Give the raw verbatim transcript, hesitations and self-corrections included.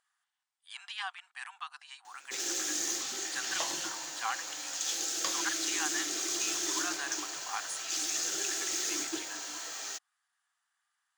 இந்தியாவின் பெரும்பகுதியை ஒருங்கிணைத்த பிறகு சந்திரகுப்தரும் சாணக்கியும் தொடர்ச்சியான முக்கிய பொருளாதார மற்றும் அரசியல் சீர்திருத்தங்களை நிறைவேற்றினர்.